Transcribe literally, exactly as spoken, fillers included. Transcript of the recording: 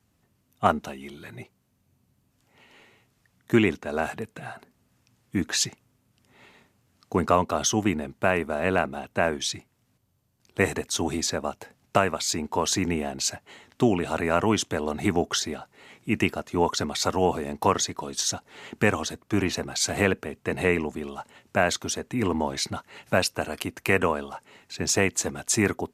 Antajilleni. Kyliltä lähdetään. Yksi. Kuinka onkaan suvinen päivä elämää täysi. Lehdet suhisevat, taivas sinkoo siniänsä, tuuli harjaa ruispellon hivuksia, itikat juoksemassa ruohojen korsikoissa, perhoset pyrisemässä helpeitten heiluvilla, pääskyset ilmoisna, västäräkit kedoilla, sen seitsemät sirkut